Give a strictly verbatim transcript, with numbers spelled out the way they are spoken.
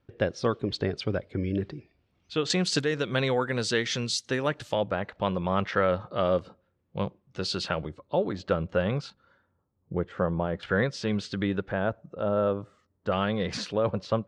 that circumstance for that community. So it seems today that many organizations, they like to fall back upon the mantra of, well, this is how we've always done things, which from my experience seems to be the path of dying a slow and some,